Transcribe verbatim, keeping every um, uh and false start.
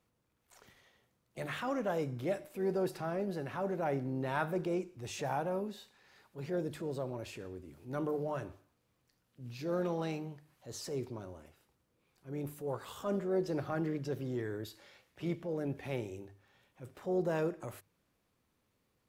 And how did I get through those times, and how did I navigate the shadows? Well, here are the tools I want to share with you. Number one, journaling has saved my life. I mean, for hundreds and hundreds of years, people in pain have pulled out a